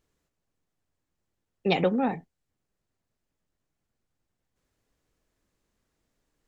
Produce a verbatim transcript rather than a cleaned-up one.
Dạ đúng rồi.